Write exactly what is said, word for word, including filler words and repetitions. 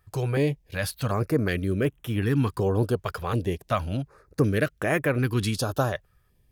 کو میں ریستوراں کے مینو میں کیڑے مکوڑوں کے پکوان دیکھتا ہوں تو میرا قے کرنے کو جی چاہتا ہے۔